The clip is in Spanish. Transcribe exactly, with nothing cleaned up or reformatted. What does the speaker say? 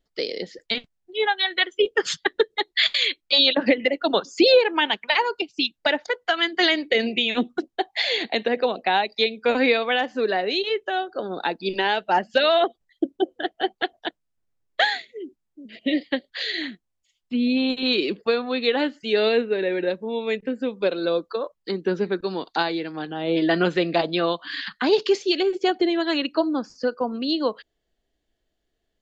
¿Ustedes entendieron Eldercitos? Y los elders como, sí, hermana, claro que sí, perfectamente la entendimos. Entonces como cada quien cogió para su ladito, como aquí nada pasó. Sí, fue muy gracioso, la verdad fue un momento súper loco. Entonces fue como, ay, hermana Ela, nos engañó. Ay, es que si él decía que no iban a ir con nos- conmigo.